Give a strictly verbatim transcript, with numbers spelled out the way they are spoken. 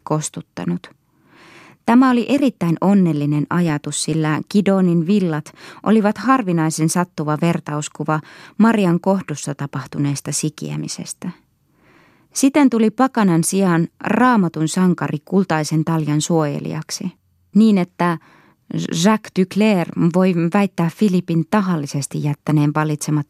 kostuttanut. Tämä oli erittäin onnellinen ajatus, sillä Gidonin villat olivat harvinaisen sattuva vertauskuva Marian kohdussa tapahtuneesta sikiämisestä. Siten tuli pakanan sijaan Raamatun sankari kultaisen taljan suojelijaksi, niin että Jacques Duclair voi väittää Philippin tahallisesti jättäneen valitsematta